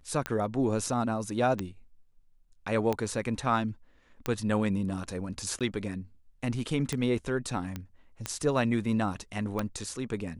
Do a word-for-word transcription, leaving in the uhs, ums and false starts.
Succor Abu Hassan al-Ziyadi. I awoke a second time, but knowing thee not I went to sleep again. And he came to me a third time, and still I knew thee not, and went to sleep again.